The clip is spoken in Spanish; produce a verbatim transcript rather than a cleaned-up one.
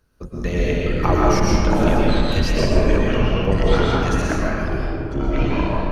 de auscultación exterior por la descarga.